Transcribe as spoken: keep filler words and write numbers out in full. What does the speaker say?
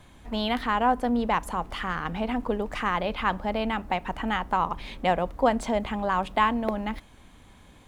นี้นะคะเราจะมีแบบสอบถามให้ทางคุณลูกค้าได้ทำเพื่อได้นำไปพัฒนาต่อเดี๋ยวรบกวนเชิญทาง lounge ด้านนู้นนะคะ